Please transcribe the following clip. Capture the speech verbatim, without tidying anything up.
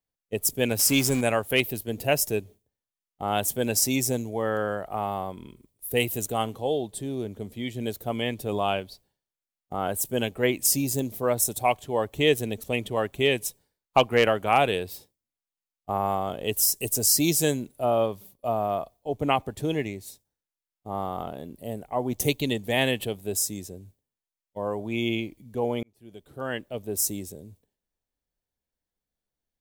It's been a season that our faith has been tested. Uh, it's been a season where um, faith has gone cold too, and confusion has come into lives. Uh, it's been a great season for us to talk to our kids and explain to our kids how great our God is. Uh, it's it's a season of uh, open opportunities, uh, and, and are we taking advantage of this season, or are we going through the current of this season?